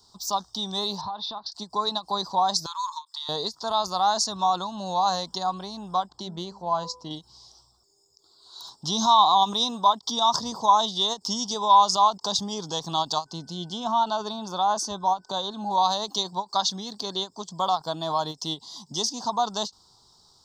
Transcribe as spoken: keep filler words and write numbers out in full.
सबकी मेरी हर शख्स की कोई ना कोई ख्वाहिश ज़रूर होती है। इस तरह ज़राए से मालूम हुआ है कि अमरीन भट्ट की भी ख्वाहिश थी। जी हाँ, अमरीन भट्ट की आखिरी ख्वाहिश ये थी कि वो आज़ाद कश्मीर देखना चाहती थी। जी हाँ नाज़रीन, ज़राए से बात का इल्म हुआ है कि वो कश्मीर के लिए कुछ बड़ा करने वाली थी, जिसकी खबर